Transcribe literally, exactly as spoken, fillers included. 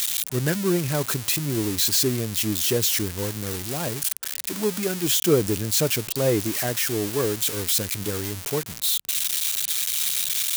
Remembering how continually Sicilians use gesture in ordinary life, it will be understood that in such a play the actual words are of secondary importance.